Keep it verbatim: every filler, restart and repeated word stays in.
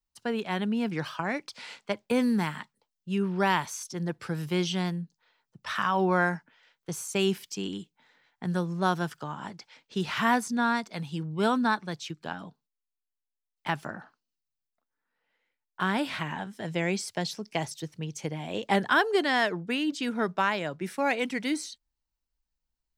by the enemy of your heart, that in that you rest in the provision, the power, the safety, and the love of God. He has not and he will not let you go, ever. I have a very special guest with me today, and I'm going to read you her bio before I introduce